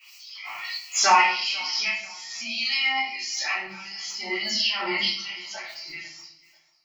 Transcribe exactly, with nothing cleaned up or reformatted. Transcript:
Zeichen Jessile ist ein palästinensischer Menschenrechtsaktivist.